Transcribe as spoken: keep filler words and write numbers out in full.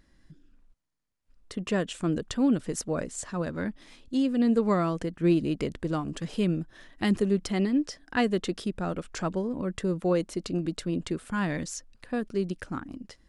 To judge from the tone of his voice, however, even in the world it really did belong to him, and the lieutenant, either to keep out of trouble or to avoid sitting between two friars, curtly declined.